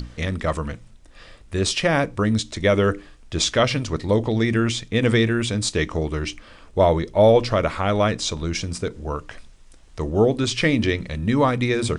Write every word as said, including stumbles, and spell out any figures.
and government. This chat brings together discussions with local leaders, innovators, and stakeholders while we all try to highlight solutions that work. The world is changing and new ideas are